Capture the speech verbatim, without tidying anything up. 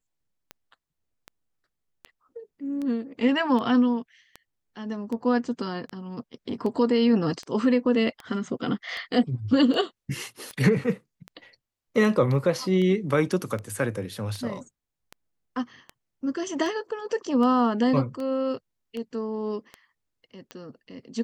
うん。え、でも、あの、あ、でもここはちょっとあ、あの、いここで言うのはちょっとオフレコで話そうかな。うん。え、なんか昔、バイトとかってされたりしてました？はい。あ、昔大学の時は、大はい。学、えっと、えっと、え、塾